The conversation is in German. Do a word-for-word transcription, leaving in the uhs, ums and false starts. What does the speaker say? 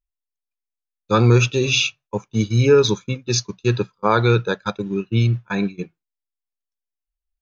Dann möchte ich auf die hier so viel diskutierte Frage der Kategorien eingehen.